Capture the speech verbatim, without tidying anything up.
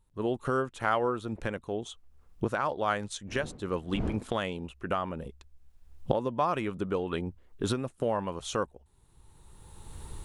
Little curved towers and pinnacles, with outlines suggestive of leaping flames, predominate, while the body of the building is in the form of a circle.